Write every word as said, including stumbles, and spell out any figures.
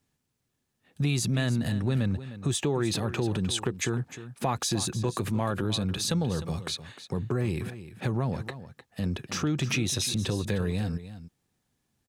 These men and women, whose stories are told in Scripture, Fox's Book of Martyrs and similar books, were brave, heroic, and true to Jesus until the very end.